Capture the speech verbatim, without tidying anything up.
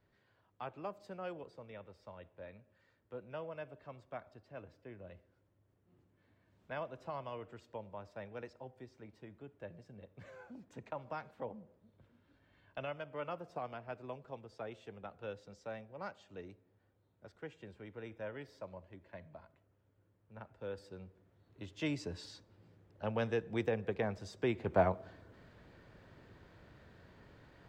I'd love to know what's on the other side, Ben, but no one ever comes back to tell us, do they? Now, at the time, I would respond by saying, well, it's obviously too good then, isn't it, to come back from? And I remember another time I had a long conversation with that person saying, well, actually, as Christians, we believe there is someone who came back, and that person is Jesus. And when the, we then began to speak about